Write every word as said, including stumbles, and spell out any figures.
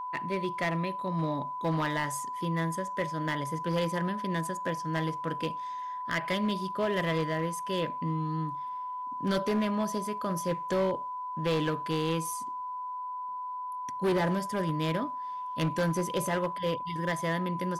dedicarme como, como a las finanzas personales, especializarme en finanzas personales, porque acá en México la realidad es que mmm, no tenemos ese concepto de lo que es cuidar nuestro dinero. Entonces es algo que desgraciadamente nos